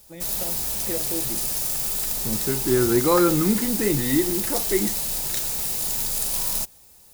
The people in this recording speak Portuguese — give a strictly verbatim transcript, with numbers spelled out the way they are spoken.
estão querendo ouvir. Com certeza. Igual eu nunca entendi, nunca pensei.